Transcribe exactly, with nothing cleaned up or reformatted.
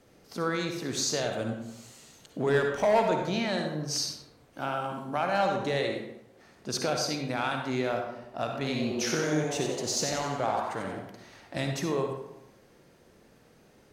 three through seven, where Paul begins um, right out of the gate discussing the idea of being true to, to sound doctrine and to